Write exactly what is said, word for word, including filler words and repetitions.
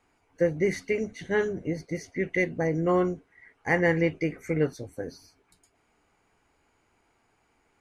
The distinction is disputed by non-analytic philosophers.